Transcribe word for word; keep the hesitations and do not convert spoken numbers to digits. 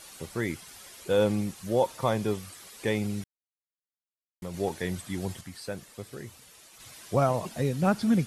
for free. Um, what kind of games and what games do you want to be sent for free? Well, not too many